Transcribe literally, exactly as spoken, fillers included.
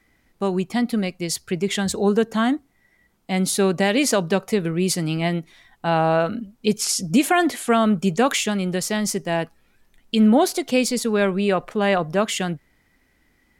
but we tend to make these predictions all the time. And so that is abductive reasoning. And um, it's different from deduction in the sense that in most cases where we apply abduction,